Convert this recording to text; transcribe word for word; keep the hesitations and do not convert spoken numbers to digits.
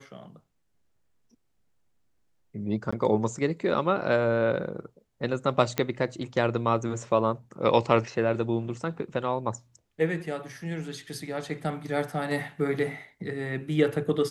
şu anda. Kanka olması gerekiyor ama e, en azından başka birkaç ilk yardım malzemesi falan e, o tarz bir şeylerde bulundursak fena olmaz. Evet ya düşünüyoruz açıkçası gerçekten birer tane böyle e, bir yatak odası